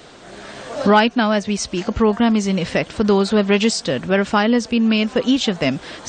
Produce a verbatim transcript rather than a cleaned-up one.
Right now, as we speak, a program is in effect for those who have registered, where a file has been made for each of them